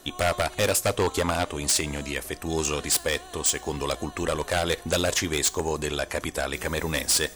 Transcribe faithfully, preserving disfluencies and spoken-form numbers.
Il Papa era stato chiamato in segno di affettuoso rispetto, secondo la cultura locale, dall'arcivescovo della capitale camerunese.